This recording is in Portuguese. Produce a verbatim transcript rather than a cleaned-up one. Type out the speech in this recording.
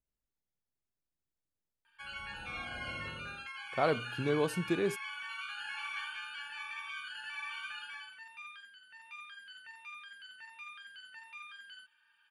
Cara, que negócio interessante.